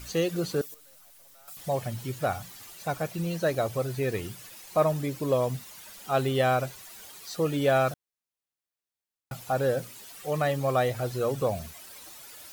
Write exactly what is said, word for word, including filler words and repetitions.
से गोसो बोनो हाथावना मावथांखिफ्रा साखाथिनि जायगाफोर जेरै पारम्बिकुलम, आलियार, शोलियार आरो अनायमलाई हाजोआव दं।